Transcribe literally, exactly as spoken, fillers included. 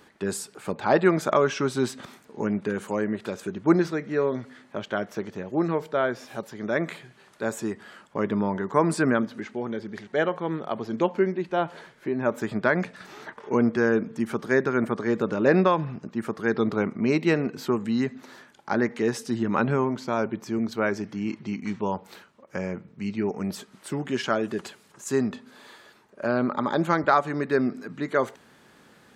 des Verteidigungsausschusses und äh, freue mich, dass für die Bundesregierung Herr Staatssekretär Runhoff da ist. Herzlichen Dank, dass Sie heute Morgen gekommen sind. Wir haben besprochen, dass Sie ein bisschen später kommen, aber sind doch pünktlich da. Vielen herzlichen Dank. Und äh, die Vertreterinnen und Vertreter der Länder, die Vertreter der Medien sowie alle Gäste hier im Anhörungssaal beziehungsweise die, die über äh, Video uns zugeschaltet sind. Ähm, am Anfang darf ich mit dem Blick auf